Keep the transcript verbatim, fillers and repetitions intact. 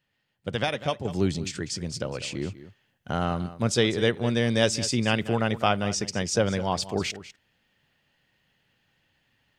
But they've had a couple of losing streaks against L S U. Um, once they, they when they're in the S E C, ninety-four, ninety-five, ninety-six, ninety-seven, they lost four straight.